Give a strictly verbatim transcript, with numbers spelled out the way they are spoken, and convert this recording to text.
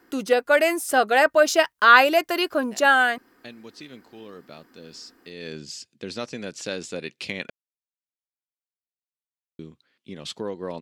तुजेकडेन सगळे पयशे आयले तरी खंयच्यान? And what's even cooler about this is there's nothing that says that it can't, you know, Squirrel Girl